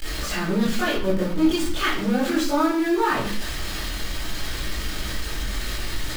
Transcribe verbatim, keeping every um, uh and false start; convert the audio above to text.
is having a fight with the biggest cat you ever saw in your life.